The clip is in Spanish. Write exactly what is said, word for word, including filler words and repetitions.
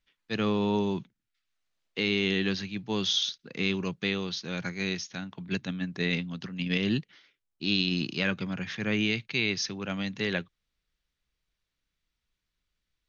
pero eh, los equipos europeos, de verdad que están completamente en otro nivel. Y, y a lo que me refiero ahí es que seguramente la